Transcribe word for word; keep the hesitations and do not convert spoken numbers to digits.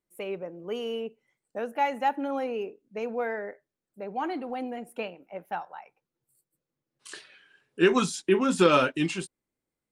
Saban Lee, those guys definitely, they were, they wanted to win this game, it felt like. It was, it was uh, interesting